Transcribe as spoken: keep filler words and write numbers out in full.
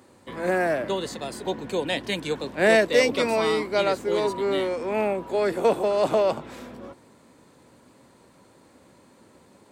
えー、どうでしたか？すごく今日ね天気よくて、えー、天気もいいからすごく、ね、うん好評